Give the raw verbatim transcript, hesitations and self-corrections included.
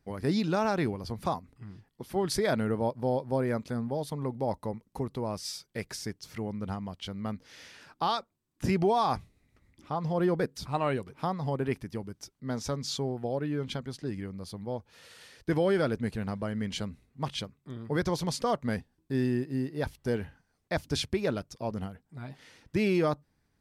Och jag gillar Areola som fan. Mm. Och får väl se nu då vad, vad, vad det egentligen var som låg bakom Courtois exit från den här matchen. Men ah, Thibaut, han har det jobbigt. Han har det jobbigt. Han har det riktigt jobbigt. Men sen så var det ju en Champions League-runda som var... Det var ju väldigt mycket den här Bayern München-matchen. Mm. Och vet du vad som har stört mig i, i efter, efterspelet av den här? Nej. Det är ju att